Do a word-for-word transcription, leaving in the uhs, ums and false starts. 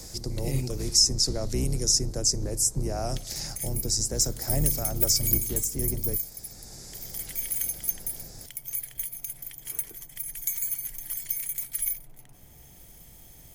Richtung Norden unterwegs sind, sogar weniger sind als im letzten Jahr und dass es deshalb keine Veranlassung gibt, jetzt irgendwelche.